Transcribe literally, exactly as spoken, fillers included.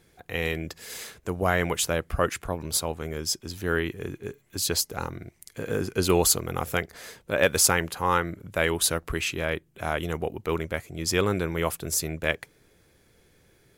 and the way in which they approach problem solving is is very is just um, is, is awesome. And I think at the same time they also appreciate uh, you know what we're building back in New Zealand, and we often send back